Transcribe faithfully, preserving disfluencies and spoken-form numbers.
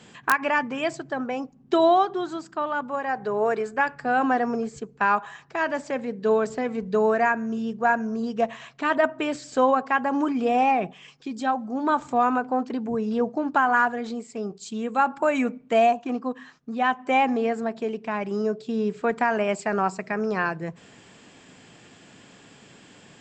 Agradeço também todos os colaboradores da Câmara Municipal, cada servidor, servidora, amigo, amiga, cada pessoa, cada mulher que de alguma forma contribuiu com palavras de incentivo, apoio técnico e até mesmo aquele carinho que fortalece a nossa caminhada.